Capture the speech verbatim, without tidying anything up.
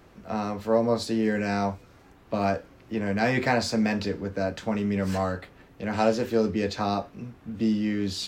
um, for almost a year now, but, you know, now you kind of cement it with that twenty meter mark. You know, how does it feel to be atop B U's